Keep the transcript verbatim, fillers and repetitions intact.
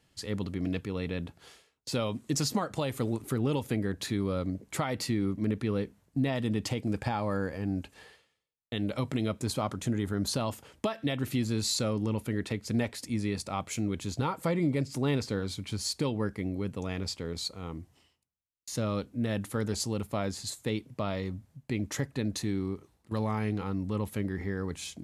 It's able to be manipulated. So it's a smart play for for Littlefinger to um, try to manipulate Ned into taking the power and and opening up this opportunity for himself. But Ned refuses, so Littlefinger takes the next easiest option, which is not fighting against the Lannisters, which is still working with the Lannisters. Um, so Ned further solidifies his fate by being tricked into relying on Littlefinger here, which